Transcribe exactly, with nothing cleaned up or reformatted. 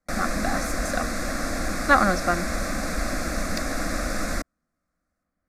not the best. So that one was fun.